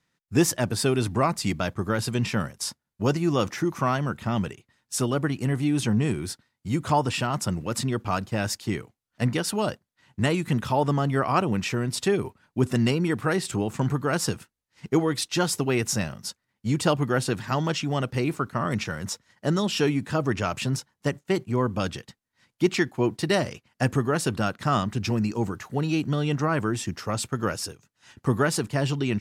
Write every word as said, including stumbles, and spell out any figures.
This episode is brought to you by Progressive Insurance. Whether you love true crime or comedy, celebrity interviews or news, you call the shots on what's in your podcast queue. And guess what? Now you can call them on your auto insurance too with the Name Your Price tool from Progressive. It works just the way it sounds. You tell Progressive how much you want to pay for car insurance, and they'll show you coverage options that fit your budget. Get your quote today at Progressive dot com to join the over twenty-eight million drivers who trust Progressive. Progressive Casualty Insurance